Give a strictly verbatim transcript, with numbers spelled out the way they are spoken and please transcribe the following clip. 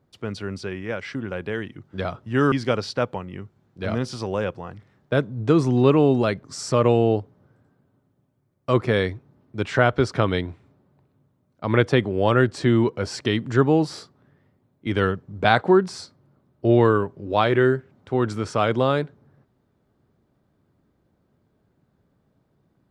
Spencer and say, yeah, shoot it, I dare you. Yeah. You're, he's got a step on you. Yeah. And then it's just a layup line. That Those little, like, subtle, okay, the trap is coming. I'm going to take one or two escape dribbles, either backwards or wider towards the sideline.